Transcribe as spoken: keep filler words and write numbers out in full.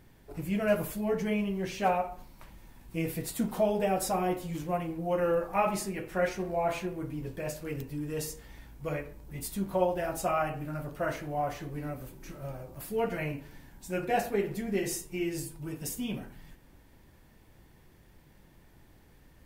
If you don't have a floor drain in your shop, if it's too cold outside to use running water, obviously a pressure washer would be the best way to do this, but it's too cold outside, we don't have a pressure washer, we don't have a, uh, a floor drain, so the best way to do this is with a steamer.